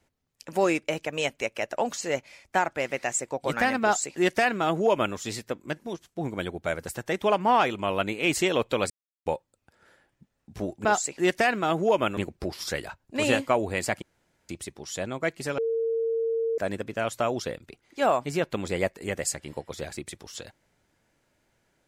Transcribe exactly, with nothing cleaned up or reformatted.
voi ehkä miettiäkin, että onko se tarpeen vetää se kokonainen ja bussi. Mä, ja tämän mä oon huomannut, siis, että puhunko mä joku päivä tästä, että ei tuolla maailmalla, niin ei siellä ole tuollaisia pu, mä, ja tämän mä oon huomannut niin kuin pusseja, niin. Kauhean säkin sipsipusseja, ne on kaikki sellaisia, tai niitä pitää ostaa useampi. Joo. Niin siellä on tommosia jät, jätessäkin kokoisia sipsipusseja.